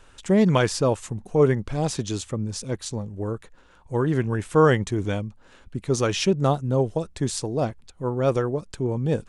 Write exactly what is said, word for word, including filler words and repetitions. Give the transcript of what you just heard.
restrained myself from quoting passages from this excellent work, or even referring to them, because I should not know what to select, or rather what to omit.